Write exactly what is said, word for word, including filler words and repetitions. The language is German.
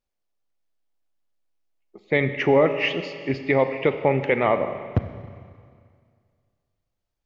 Saint George's ist die Hauptstadt von Grenada.